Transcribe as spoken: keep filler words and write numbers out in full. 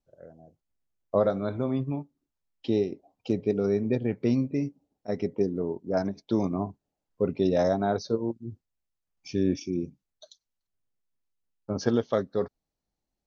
para ganar. Ahora, no es lo mismo que, que te lo den de repente a que te lo ganes tú, ¿no? Porque ya ganarse uno, sí, sí. Entonces el factor